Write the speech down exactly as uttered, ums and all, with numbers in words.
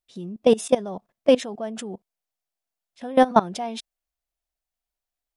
频被泄露，备受关注。成人网站